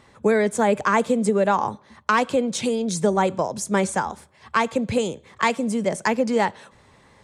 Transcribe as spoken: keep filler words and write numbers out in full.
where it's like, I can do it all. I can change the light bulbs myself. I can paint. I can do this. I can do that.